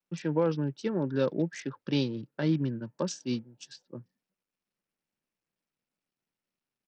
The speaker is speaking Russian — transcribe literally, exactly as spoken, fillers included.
очень важную тему для общих прений, а именно посредничество.